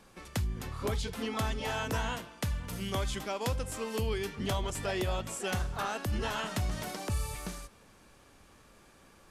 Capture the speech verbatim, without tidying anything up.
Хочет внимания она, ночью кого-то целует, днем остается одна.